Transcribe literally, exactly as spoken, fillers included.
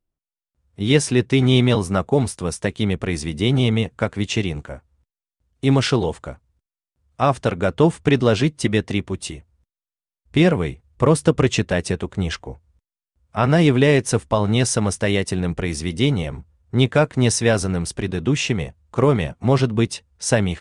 Если ты не имел знакомства с такими произведениями, как «Вечеринка» и «Мышеловка», автор готов предложить тебе три пути. Первый – просто прочитать эту книжку. Она является вполне самостоятельным произведением, никак не связанным с предыдущими, кроме, может быть, самих